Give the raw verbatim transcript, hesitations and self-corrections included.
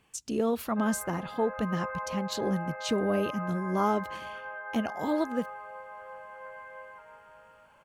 steal from us that hope and that potential and the joy and the love and all of the